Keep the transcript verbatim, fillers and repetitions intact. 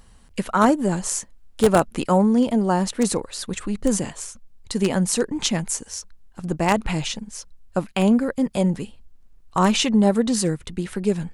If I thus give up the only and last resource which we possess to the uncertain chances of the bad passions, of anger and envy, I should never deserve to be forgiven.